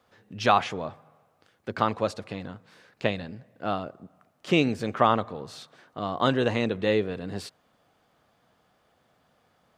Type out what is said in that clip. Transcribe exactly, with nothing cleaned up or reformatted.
Joshua, the conquest of Cana, Canaan, uh, Kings and Chronicles, uh, under the hand of David and his